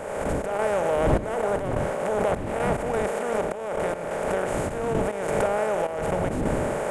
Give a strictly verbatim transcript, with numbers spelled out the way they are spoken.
dialogue, and now we're, we're about halfway through the book, and there's still these dialogues, but we